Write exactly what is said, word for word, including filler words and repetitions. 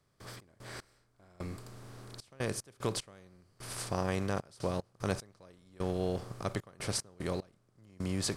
you know, um, it's, trying, it's difficult to try and find that as well. And I think like your, I'd be quite interested in what your like new music